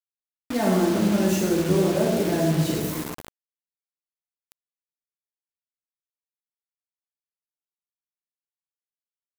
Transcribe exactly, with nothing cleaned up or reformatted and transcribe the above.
Yanlardan böyle şöyle doğrayarak ilerleyeceğiz.